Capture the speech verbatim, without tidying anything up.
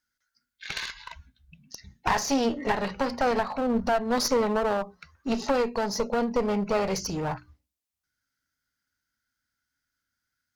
Así, la respuesta de la Junta no se demoró y fue consecuentemente agresiva.